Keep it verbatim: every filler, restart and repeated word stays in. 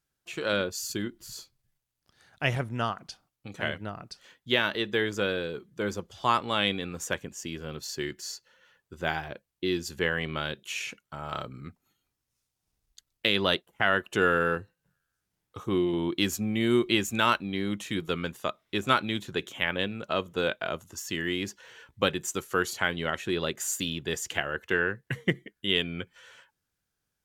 Uh, Suits? I have not. Okay. I have not. Yeah, it, there's a there's a plot line in the second season of Suits that is very much um, a like character who is new is not new to the myth is not new to the canon of the of the series, but it's the first time you actually like see this character in